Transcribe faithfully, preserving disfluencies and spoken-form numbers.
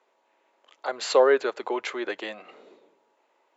I'm sorry to have to go through it again.